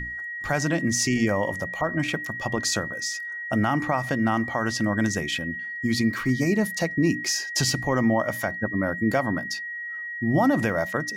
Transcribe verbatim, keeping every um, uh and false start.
President and C E O of the Partnership for Public Service, a nonprofit, nonpartisan organization using creative techniques to support a more effective American government. One of their efforts